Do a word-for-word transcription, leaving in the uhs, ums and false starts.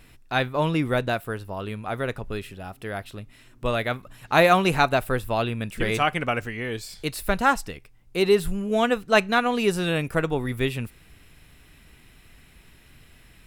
I've only read that first volume. I've read a couple issues after, actually. But, like, I've, I only have that first volume in trade. You've been talking about it for years. It's fantastic. It is one of, like, not only is it an incredible revision